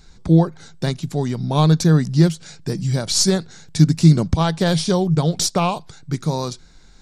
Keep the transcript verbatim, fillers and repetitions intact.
support. Thank you for your monetary gifts that you have sent to the Kingdom Podcast Show. Don't stop, because